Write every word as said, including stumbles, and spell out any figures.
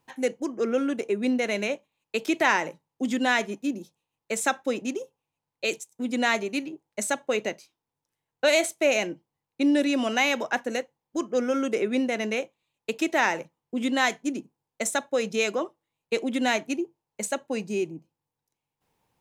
nder ɓurɗo lollude e windere nde e kitaare ujunaji ɗiɗi e sappo e ɗiɗi e ujunaji ɗiɗi e sappo e tati. E S P N innirimo nayebo athlete ɓurɗo lollude e windere nde e kitaare ujunaji ɗiɗi e sappo e jeegom e ujunaji ɗiɗi e sappo e jeeɗiɗi.